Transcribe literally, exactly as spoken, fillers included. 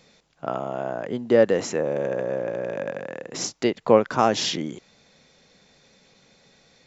uh India, there's a state called Kashi.